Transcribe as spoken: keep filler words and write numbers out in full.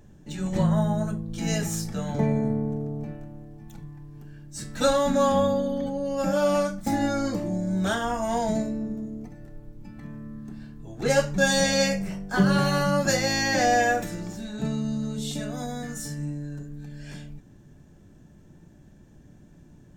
You wanna get stoned, so come over to my home. We'll think of resolutions here.